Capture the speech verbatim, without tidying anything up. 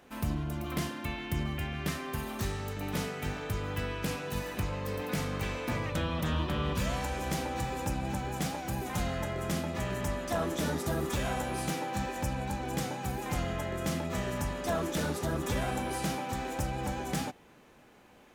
Tom Jones, Tom Jones.